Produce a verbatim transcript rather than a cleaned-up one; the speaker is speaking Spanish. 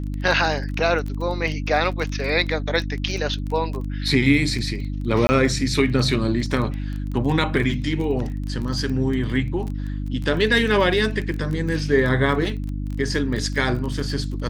Claro, tú como mexicano pues te debe encantar el tequila, supongo. Sí, sí, sí. La verdad ahí sí soy nacionalista. Como un aperitivo se me hace muy rico. Y también hay una variante que también es de agave, que es el mezcal. No sé si has